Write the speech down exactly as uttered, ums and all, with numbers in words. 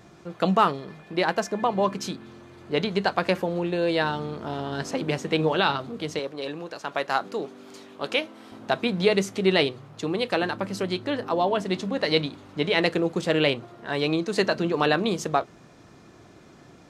kembang. Dia atas kembang, bawah kecil. Jadi dia tak pakai formula yang uh, saya biasa tengok lah. Mungkin saya punya ilmu tak sampai tahap tu. Okay. Tapi dia ada skill dia lain. Cumanya kalau nak pakai astrological, awal-awal saya cuba tak jadi. Jadi anda kena ukur cara lain. uh, Yang itu saya tak tunjuk malam ni sebab